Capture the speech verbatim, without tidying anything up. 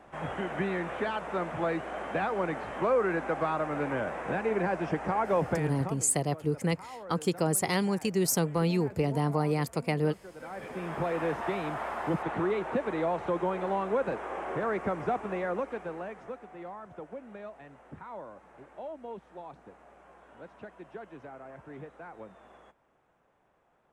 being shot someplace. That one exploded at the bottom of the net. That even has a Chicago fan. További szereplőknek, akik az elmúlt időszakban jó példával jártak elől. Here he comes up in the air. Look at the legs, look at the arms, the windmill and power. He almost lost it. Let's check the judges out after he hit that one.